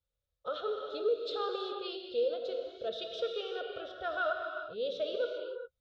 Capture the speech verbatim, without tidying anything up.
अहं किम् इच्छामि इति केनचित् प्रशिक्षकेन पृष्टः एषैव।